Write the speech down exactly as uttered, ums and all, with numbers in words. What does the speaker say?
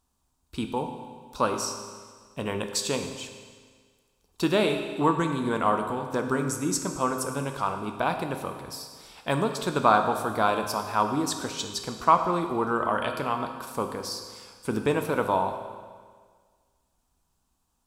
people, place, and an exchange. Today, we're bringing you an article that brings these components of an economy back into focus and looks to the Bible for guidance on how we as Christians can properly order our economic focus for the benefit of all.